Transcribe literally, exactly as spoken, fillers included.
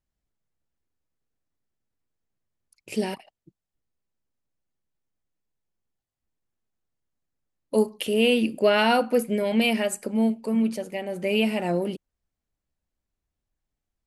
Claro. Ok, wow, pues no me dejas como con muchas ganas de viajar a Bolivia.